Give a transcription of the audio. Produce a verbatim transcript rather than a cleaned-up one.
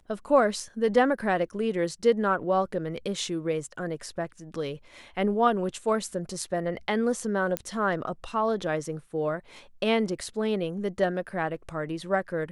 Of course, the Democratic leaders did not welcome an issue raised unexpectedly, and one which forced them to spend an endless amount of time apologizing for and explaining the Democratic Party's record.